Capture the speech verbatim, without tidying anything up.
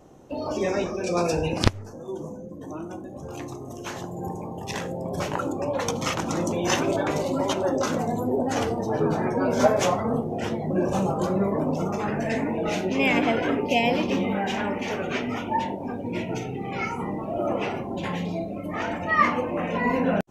I have to carry it.